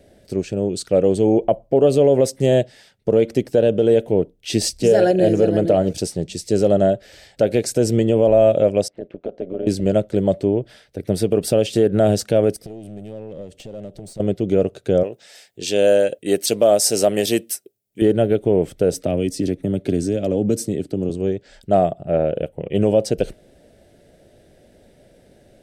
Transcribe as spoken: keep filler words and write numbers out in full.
ztroušenou sklerózou a porazilo vlastně projekty, které byly jako čistě zelené, environmentálně, zelené. Přesně, čistě zelené. Tak, jak jste zmiňovala vlastně tu kategorii změna klimatu, tak tam se propsala ještě jedna hezká věc, kterou zmiňoval včera na tom summitu Georg Kell, že je třeba se zaměřit jednak jako v té stávající, řekněme, krizi, ale obecně i v tom rozvoji na jako inovace,